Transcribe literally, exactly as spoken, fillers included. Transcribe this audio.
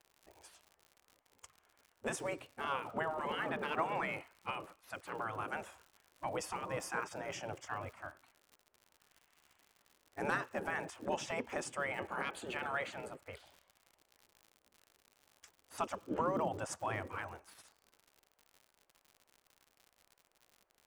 things. This week, uh, we were reminded not only of September eleventh, but we saw the assassination of Charlie Kirk. And that event will shape history and perhaps generations of people. Such a brutal display of violence.